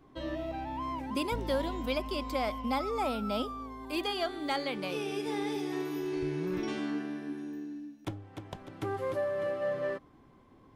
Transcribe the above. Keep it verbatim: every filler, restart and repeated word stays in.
தினம்தோறும் விளக்கேற்ற நல்ல எண்ணெய் இதயம் நல்லெண்ணெய்.